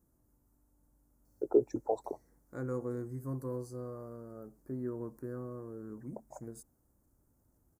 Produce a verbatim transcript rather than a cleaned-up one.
Comme tu le penses, quoi. Alors, euh, vivant dans un pays européen, euh, oui, je me